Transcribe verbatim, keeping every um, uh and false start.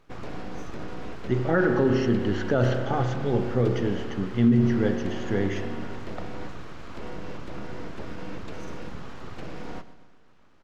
The article should discuss possible approaches to image registration.